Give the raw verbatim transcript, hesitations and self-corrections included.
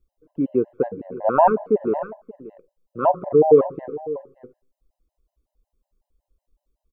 и создатели, напротив,